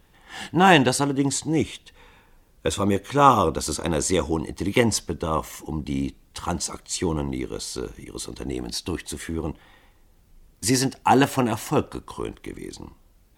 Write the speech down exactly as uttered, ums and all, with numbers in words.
Nein, das allerdings nicht. Es war mir klar, dass es einer sehr hohen Intelligenz bedarf, um die Transaktionen ihres, äh, ihres Unternehmens durchzuführen. Sie sind alle von Erfolg gekrönt gewesen.